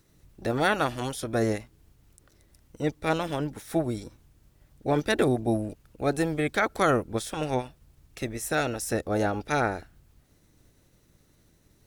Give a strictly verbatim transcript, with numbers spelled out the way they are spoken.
Dɛm na hom nso bɛyɛ. Nyimpa no hɔn bo fuwii. Wɔmmpɛ dɛ wobowu. Wɔdze mbirika kɔr bosom hɔ kebisaa no sɛ ɔyɛ ampa a.